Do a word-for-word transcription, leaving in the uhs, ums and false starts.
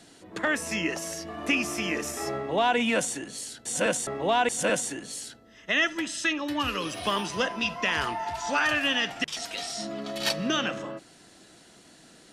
Perseus, Theseus, a lot of yusses, sus, a lot of susses. And every single one of those bums let me down, flatter than a discus. None of them.